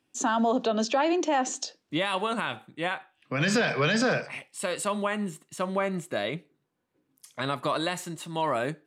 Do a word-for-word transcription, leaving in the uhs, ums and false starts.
Sam will have done his driving test. Yeah, I will have. Yeah. When is it? When is it? So it's on Wednesday. It's on Wednesday, and I've got a lesson tomorrow.